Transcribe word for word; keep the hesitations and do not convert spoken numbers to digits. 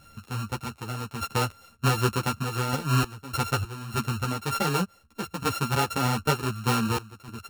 Ten potraktowany tylko nowy, to tak może nie do końca fachowym językiem tematu, ale po prostu wraca powrót do, do, do tego